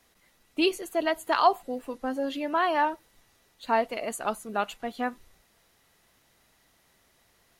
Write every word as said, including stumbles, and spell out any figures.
„Dies ist der letzte Aufruf für Passagier Meier“, schallte es aus dem Lautsprecher.